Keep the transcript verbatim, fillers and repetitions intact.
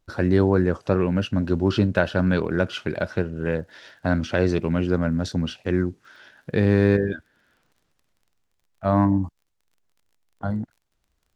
خلّيه هو اللي يختار القماش، ما تجيبهوش أنت عشان ما يقولكش في الآخر أنا مش عايز القماش ده ملمسه مش حلو. آآ آه. أيوه.